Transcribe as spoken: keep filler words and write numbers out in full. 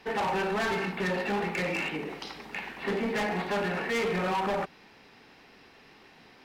Par besoin des situations déqualifiées. Ceci est un constat de fait et je l'ai encore